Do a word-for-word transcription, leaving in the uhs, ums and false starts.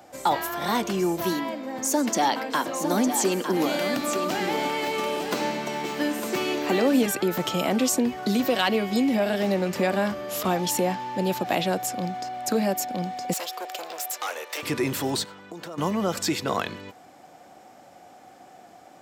Auf Radio Wien. Sonntag ab neunzehn Uhr. Hallo, hier ist Eva K. Anderson. Liebe Radio Wien-Hörerinnen und Hörer, freue mich sehr, wenn ihr vorbeischaut und zuhört und es euch gut gehen lasst. Alle Ticketinfos unter neunundachtzig neun.